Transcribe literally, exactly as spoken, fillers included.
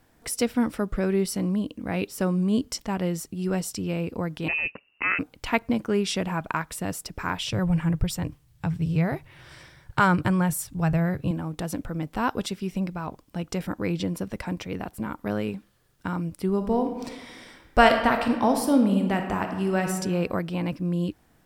It's different for produce and meat, right? So meat that is U S D A organic technically should have access to pasture one hundred percent of the year, um, unless weather, you know, doesn't permit that, which if you think about like different regions of the country, that's not really um, doable. But that can also mean that that U S D A organic meat